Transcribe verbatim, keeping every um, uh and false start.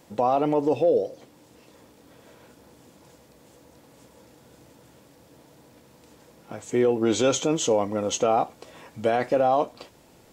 bottom of the hole. I feel resistance, so I'm going to stop, back it out,